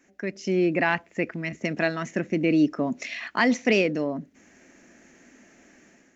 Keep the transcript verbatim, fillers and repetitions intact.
Eccoci, grazie come sempre al nostro Federico. Alfredo.